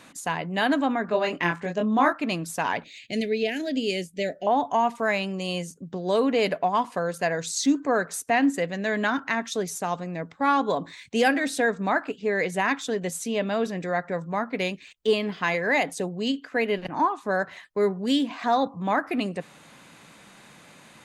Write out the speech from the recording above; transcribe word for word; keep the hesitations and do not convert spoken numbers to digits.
side. None of them are going after the marketing side. And the reality is they're all offering these bloated offers that are super expensive, and they're not actually solving their problem. The underserved market here is actually the C M Os and director of marketing in higher ed. So we created an offer where we help marketing departments